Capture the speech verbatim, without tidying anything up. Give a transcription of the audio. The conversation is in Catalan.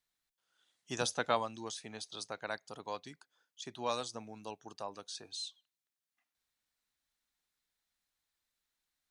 Hi destacaven dues finestres de caràcter gòtic situades damunt del portal d'accés.